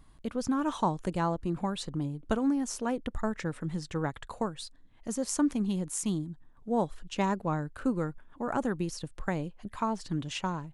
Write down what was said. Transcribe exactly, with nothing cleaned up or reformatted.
It was not a halt the galloping horse had made, but only a slight departure from his direct course, as if something he had seen, wolf, jaguar, cougar, or other beast of prey, had caused him to shy.